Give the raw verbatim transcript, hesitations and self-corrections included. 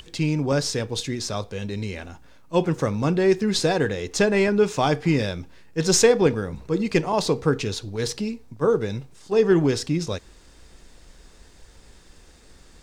fifteen West Sample Street, South Bend, Indiana. Open from Monday through Saturday, ten a.m. to five p.m. It's a sampling room, but you can also purchase whiskey, bourbon, flavored whiskeys like